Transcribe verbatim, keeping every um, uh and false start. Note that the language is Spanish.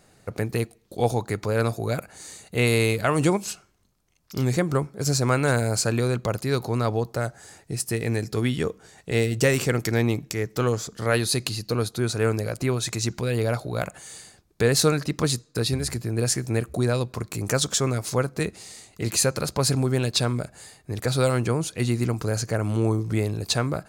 de repente, ojo, que podría no jugar. Eh, Aaron Jones, un ejemplo, esta semana salió del partido con una bota este, en el tobillo. Eh, ya dijeron que, no hay ni, que todos los rayos X y todos los estudios salieron negativos y que sí podría llegar a jugar. Pero esos son el tipo de situaciones que tendrías que tener cuidado, porque en caso que sea una fuerte, el que está atrás puede hacer muy bien la chamba. En el caso de Aaron Jones, A J Dillon podría sacar muy bien la chamba.